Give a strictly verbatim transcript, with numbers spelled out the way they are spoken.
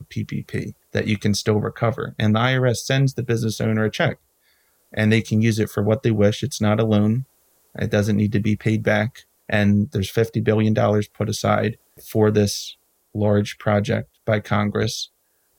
P P P that you can still recover. And the I R S sends the business owner a check and they can use it for what they wish. It's not a loan. It doesn't need to be paid back. And there's fifty billion dollars put aside for this large project by Congress